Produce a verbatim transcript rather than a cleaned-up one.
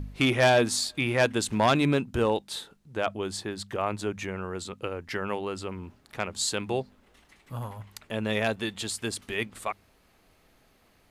He has he had this monument built that was his gonzo journalism, uh, journalism kind of symbol. Oh. And they had the, just this big fuck